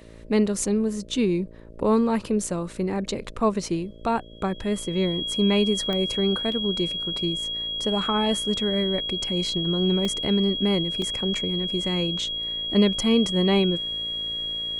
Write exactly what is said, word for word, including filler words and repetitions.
Mendelssohn was a Jew, born like himself in abject poverty, but, by perseverance, he made his way through incredible difficulties to the highest literary reputation among the most eminent men of his country and of his age, and obtained the name of